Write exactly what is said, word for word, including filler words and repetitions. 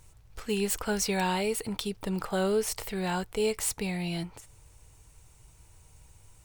Please close your eyes and keep them closed throughout the experience.